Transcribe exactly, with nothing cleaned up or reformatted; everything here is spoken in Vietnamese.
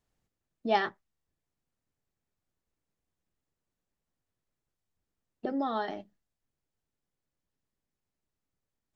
Dạ, đúng rồi.